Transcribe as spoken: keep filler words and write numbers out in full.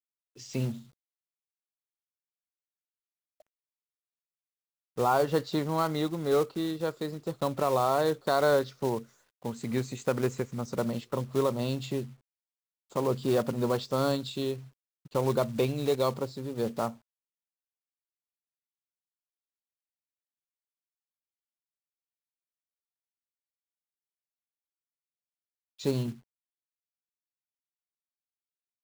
Sim. Lá eu já tive um amigo meu que já fez intercâmbio pra lá e o cara, tipo, conseguiu se estabelecer financeiramente tranquilamente. Falou que aprendeu bastante, que é um lugar bem legal pra se viver, tá? Sim.